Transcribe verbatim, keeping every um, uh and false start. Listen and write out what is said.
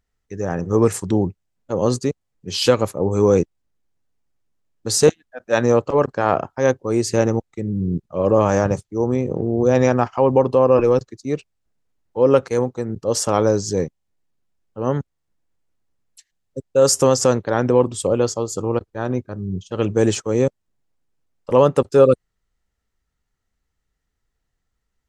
كده يعني، من باب الفضول. فاهم قصدي؟ مش شغف او هوايه. بس هي كانت يعني يعتبر كحاجه كويسه يعني، ممكن اقراها يعني في يومي. ويعني انا هحاول برضه اقرا روايات كتير، واقول لك هي ممكن تاثر عليا ازاي. تمام. انت يا اسطى مثلا كان عندي برضه سؤال يا اسطى عاوز اساله لك، يعني كان شاغل بالي شويه. طالما انت بتقرا